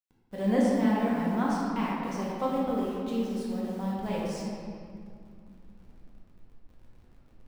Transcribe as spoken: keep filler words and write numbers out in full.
But in this matter I must act as I fully believe Jesus would in my place.